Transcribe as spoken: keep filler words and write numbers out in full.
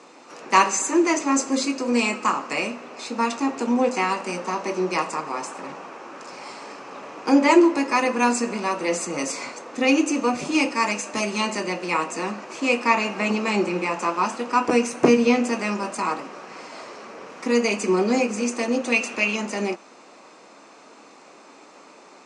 Dar sunteți la sfârșitul unei etape și vă așteaptă multe alte etape din viața voastră. Îndemnul pe care vreau să vi-l adresez: trăiți-vă fiecare experiență de viață, fiecare eveniment din viața voastră ca pe o experiență de învățare. Credeți-mă, nu există nicio experiență negativă.